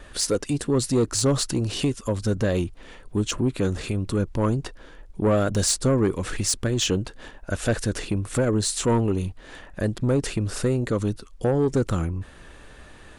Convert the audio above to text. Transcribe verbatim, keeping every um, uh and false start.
that it was the exhausting heat of the day which weakened him to a point where the story of his patient affected him very strongly and made him think of it all the time.